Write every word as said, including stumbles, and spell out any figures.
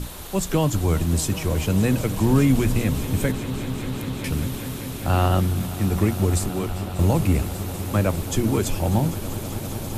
What's God's word in this situation? And then agree with him. In fact, um, in the Greek word is the word logia, made up of two words, homo